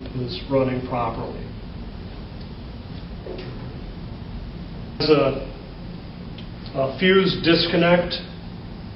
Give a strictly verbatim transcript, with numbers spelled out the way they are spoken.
is running properly. There's a, a fuse disconnect